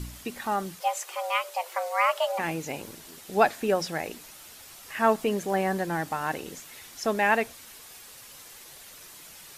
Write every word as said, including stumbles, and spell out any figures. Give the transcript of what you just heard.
become disconnected from recognizing what feels right, how things land in our bodies. Somatic